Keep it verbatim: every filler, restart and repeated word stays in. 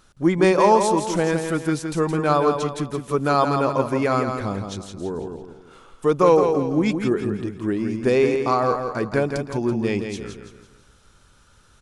We may also transfer this terminology to the phenomena of the unconscious world, for though weaker in degree, they are identical in nature.